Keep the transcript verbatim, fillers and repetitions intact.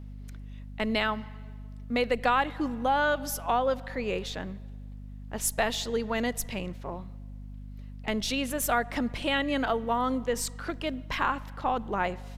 And now, may the God who loves all of creation, especially when it's painful, and Jesus, our companion along this crooked path called life,